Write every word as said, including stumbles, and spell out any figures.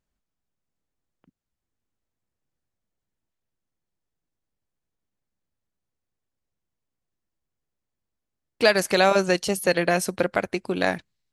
Claro, es que la voz de Chester era súper particular.